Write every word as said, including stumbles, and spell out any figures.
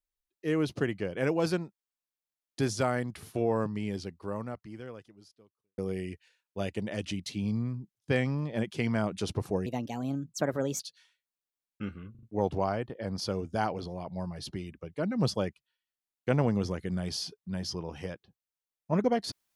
it was pretty good. And it wasn't designed for me as a grown-up either. Like, it was still clearly like an edgy teen thing, and it came out just before Evangelion sort of released mm-hmm. worldwide, and so that was a lot more my speed. But Gundam was like Gundam Wing was like a nice nice little hit. I want to go back to